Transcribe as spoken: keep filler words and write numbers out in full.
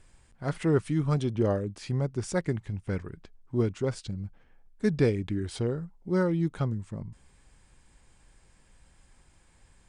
After a few hundred yards he met the second Confederate, who addressed him, "Good day, dear sir. Where are you coming from?"